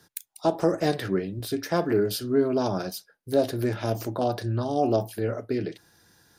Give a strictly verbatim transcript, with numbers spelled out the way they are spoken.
Upon entering, the travelers realize that they have forgotten all of their abilities.